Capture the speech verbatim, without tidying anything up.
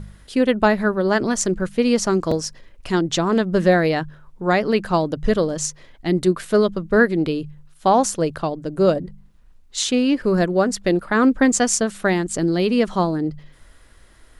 Tutored by her relentless and perfidious uncles, Count John of Bavaria, rightly called the Pitiless, and Duke Philip of Burgundy, falsely called the Good. She, who had once been Crown Princess of France and Lady of Holland,